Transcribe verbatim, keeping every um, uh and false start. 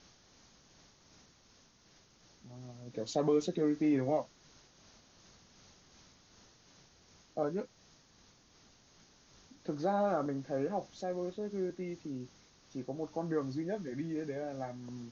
À, kiểu cyber security đúng không? Ờ, nhưng thực ra là mình thấy học cyber security thì chỉ có một con đường duy nhất để đi ấy, đấy là làm